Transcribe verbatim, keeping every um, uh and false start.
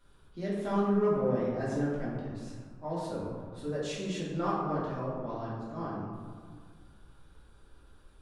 He had found Raboy as an apprentice, also, so that she should not want help while I was gone.